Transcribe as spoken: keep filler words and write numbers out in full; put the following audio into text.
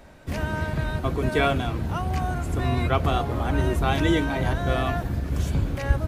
ขอบคุณเจ้านะสำหรับประมาณนี้สุดท้ายนี่ยังไงฮัทก็